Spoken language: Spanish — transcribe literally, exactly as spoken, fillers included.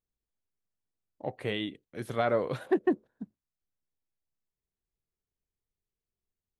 Ok, es raro.